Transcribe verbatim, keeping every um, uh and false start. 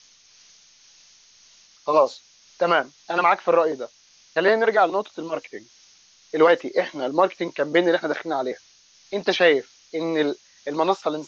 خلاص، تمام، انا معاك في الراي ده. خلينا نرجع لنقطه الماركتنج. دلوقتي احنا الماركتنج كامبين اللي احنا داخلين عليها، انت شايف ان ال- المنصه اللي